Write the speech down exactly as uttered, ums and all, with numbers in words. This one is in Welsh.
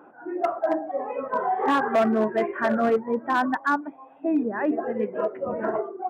Gafon nhw fy pan oedd eu dan amheuaeth yn unig.